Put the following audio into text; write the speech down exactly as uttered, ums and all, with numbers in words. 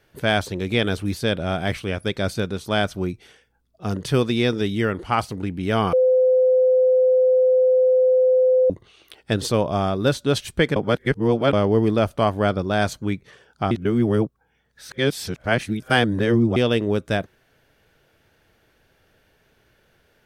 fasting. Again, as we said, uh, actually, I think I said this last week, until the end of the year and possibly beyond. And so uh, let's let's pick up where we left off rather last week. Uh, we were dealing with that